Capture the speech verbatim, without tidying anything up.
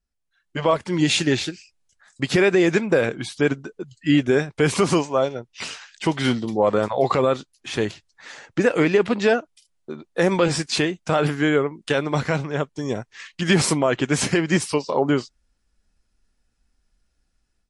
Bir baktım yeşil yeşil. Bir kere de yedim de üstleri de iyiydi. Pesto soslu aynen. Çok üzüldüm bu arada yani o kadar şey. Bir de öyle yapınca en basit şey tarif veriyorum. Kendi makarna yaptın ya. Gidiyorsun markete sevdiğin sos alıyorsun.